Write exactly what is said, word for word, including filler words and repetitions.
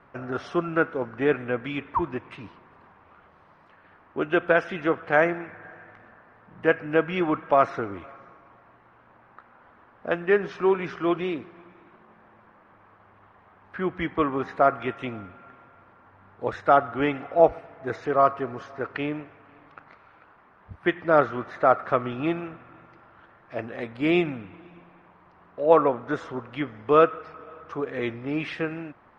and the sunnat of their Nabi to the T. With the passage of time, that Nabi would pass away. And then slowly, slowly, few people will start getting or start going off the Sirat-e-Mustaqim. Fitnas would start coming in, and again, all of this would give birth to a nation